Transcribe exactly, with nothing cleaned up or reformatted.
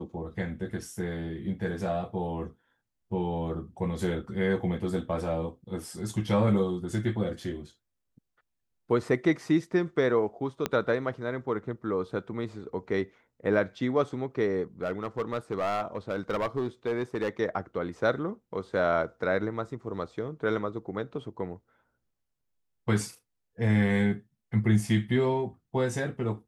por gente que esté interesada por, por conocer eh, documentos del pasado. ¿Has escuchado de, los, de ese tipo de archivos? Pues sé que existen, pero justo tratar de imaginar en, por ejemplo, o sea, tú me dices, ok, el archivo asumo que de alguna forma se va, o sea, el trabajo de ustedes sería que actualizarlo, o sea, traerle más información, traerle más documentos o cómo. Pues eh, en principio puede ser, pero